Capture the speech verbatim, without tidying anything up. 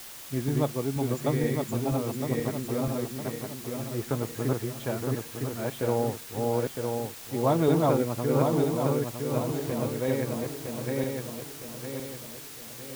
mis mismos algoritmos me siguen, mis mismas personas me siguen, y son los primeros fichas, pero, pero igual me gusta demasiado, igual me gusta demasiado, se nos ve, se nos ve,